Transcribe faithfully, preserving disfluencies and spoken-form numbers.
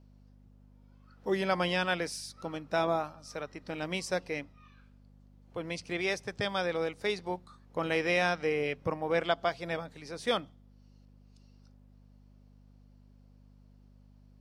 Hoy en la mañana les comentaba hace ratito en la misa que pues me inscribí a este tema de lo del Facebook con la idea de promover la página de evangelización.